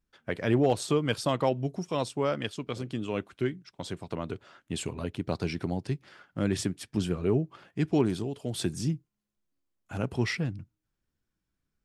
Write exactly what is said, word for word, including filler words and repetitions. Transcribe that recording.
Fait allez voir ça. Merci encore beaucoup, François. Merci aux personnes qui nous ont écoutés. Je conseille fortement de, bien sûr, liker, partager, commenter, hein, laisser un petit pouce vers le haut. Et pour les autres, on se dit à la prochaine.